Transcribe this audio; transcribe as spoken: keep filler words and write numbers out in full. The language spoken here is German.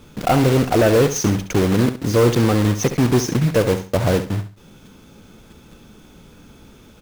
und anderen Allerweltssymptomen sollte man den Zeckenbiss im Hinterkopf behalten.